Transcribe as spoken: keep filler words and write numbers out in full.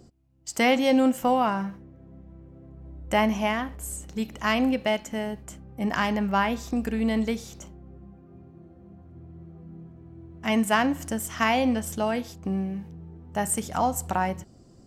Stell dir nun vor, dein Herz liegt eingebettet in einem weichen grünen Licht. Ein sanftes, heilendes Leuchten, das sich ausbreitet